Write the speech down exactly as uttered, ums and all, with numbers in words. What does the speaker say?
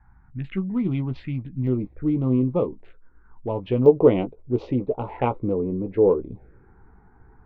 Mister Greeley received nearly three million votes, while General Grant received a half-million majority.